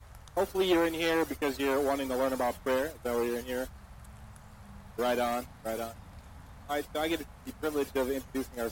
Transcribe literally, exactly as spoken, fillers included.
Hopefully you're in here because you're wanting to learn about prayer. Is that why you're in here? Right on, right on. All right, so I get the privilege of introducing our